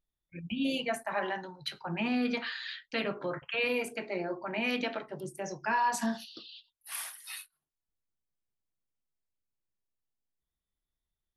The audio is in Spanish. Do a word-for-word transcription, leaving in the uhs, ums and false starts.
amiga, estás hablando mucho con ella, pero ¿por qué? Es que te veo con ella, porque fuiste a su casa.